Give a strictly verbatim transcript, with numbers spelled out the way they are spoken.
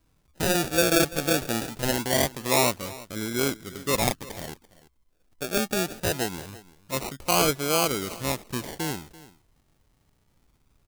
Turns Lulu's position into a blast of lava and lit with a good appetite. But then things troubled me. I was surprised the water was half consumed.